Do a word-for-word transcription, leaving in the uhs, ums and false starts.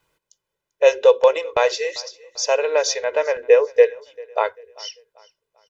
El topònim Bages s'ha relacionat amb el déu del vi Bacus.